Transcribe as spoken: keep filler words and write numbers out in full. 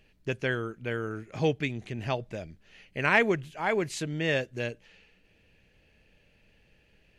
that they're they're hoping can help them. And I would I would submit that